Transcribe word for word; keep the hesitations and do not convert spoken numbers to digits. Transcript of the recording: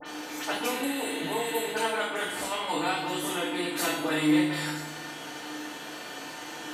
अच्छा वो वो वो बड़ा बड़ा प्लेटफॉर्म होगा, दो सौ लड़के एक साथ पढ़ेंगे।